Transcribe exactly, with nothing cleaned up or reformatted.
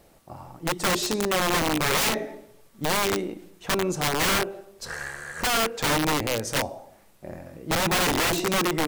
이천십 년도에 이 현상을 잘 정리해서 일본의 요시노리교